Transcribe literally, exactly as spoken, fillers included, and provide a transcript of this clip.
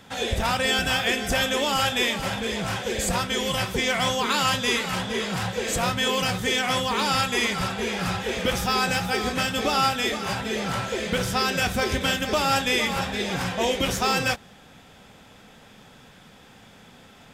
تاري انا انت الوالي سامي ورفيع وعالي سامي ورفيع وعالي بالخالقك من بالي بالخالفك من بالي او بالخالف